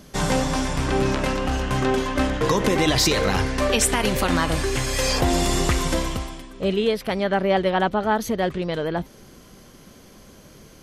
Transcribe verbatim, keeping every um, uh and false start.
COPE de la Sierra. Estar informado. El I E S Cañada Real de Galapagar será el primero de la